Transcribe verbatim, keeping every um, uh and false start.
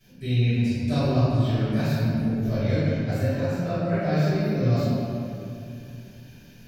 being able to double up as your investment portfolio, as it has done very nicely for the last